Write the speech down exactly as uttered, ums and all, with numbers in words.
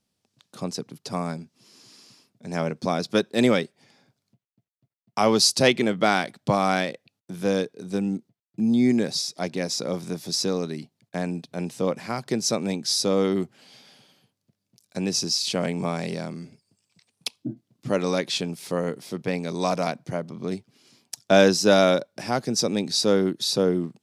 concept of time and how it applies. But anyway, I was taken aback by the the newness, I guess, of the facility, and and thought, how can something so, and this is showing my um, predilection for, for being a Luddite probably, as uh, how can something so so